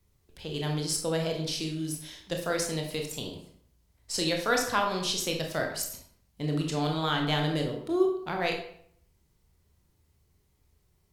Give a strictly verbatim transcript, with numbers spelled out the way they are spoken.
paid. I'm going to just go ahead and choose the first and the fifteenth. So your first column should say the first. And then we draw a line down the middle. Boop. All right.